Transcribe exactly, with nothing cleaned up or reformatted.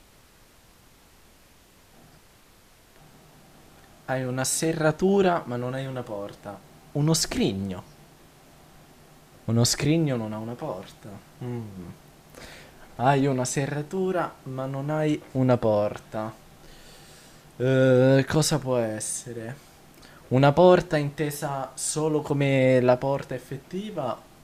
Hai una serratura, ma non hai una porta. Uno scrigno. Uno scrigno non ha una porta. Mm. Hai una serratura, ma non hai una porta. Uh, cosa può essere? Una porta intesa solo come la porta effettiva